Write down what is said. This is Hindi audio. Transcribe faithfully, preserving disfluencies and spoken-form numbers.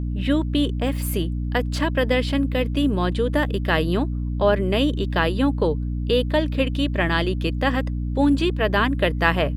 यू पी एफ़ सी अच्छा प्रदर्शन करती मौजूदा इकाइयों और नई इकाइयों को एकल खिड़की प्रणाली के तहत पूँजी प्रदान करता है।